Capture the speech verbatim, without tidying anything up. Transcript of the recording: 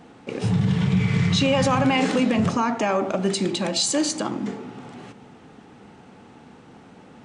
She has automatically been clocked out of the two-touch system.